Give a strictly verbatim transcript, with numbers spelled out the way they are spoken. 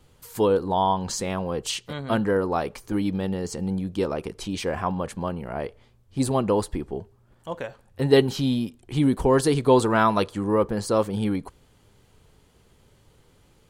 foot long sandwich mm-hmm. under like three minutes, and then you get like a t-shirt, how much money, right? He's one of those people. Okay. And then he he records it. He goes around like Europe and stuff, and he rec-